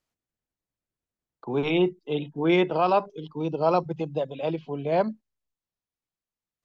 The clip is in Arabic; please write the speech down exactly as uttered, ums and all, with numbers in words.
كويت. الكويت غلط، الكويت غلط، بتبدأ بالألف واللام.